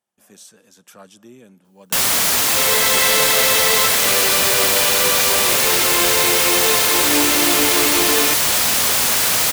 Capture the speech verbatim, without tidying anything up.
Is, is a tragedy, and what